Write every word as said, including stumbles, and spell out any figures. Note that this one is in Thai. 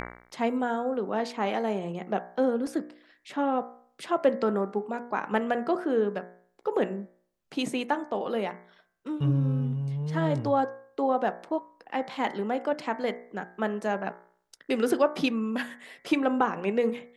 ใช้เมาส์หรือว่าใช้อะไรอย่างเงี้ยแบบเออรู้สึกชอบชอบเป็นตัวโน้ตบุ๊กมากกว่ามันมันก็คือแบบก็เหมือน พี ซี ตั้งโต๊ะเลยอ่ะอือืมใช่ตัวมตัวแบบพวก iPad หรือไม่ก็แท็บเล็ตน่ะมันจะแบบบิ่มรู้สึกว่าพิมพ์พิมพ์ลำบากนิดนึง